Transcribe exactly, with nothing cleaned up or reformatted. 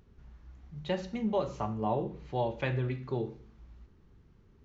Jasmine bought Sam Lau for Federico